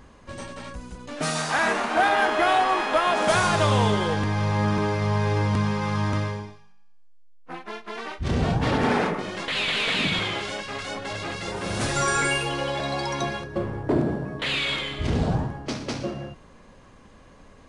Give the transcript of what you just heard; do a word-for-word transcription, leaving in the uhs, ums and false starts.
And there goes the battle!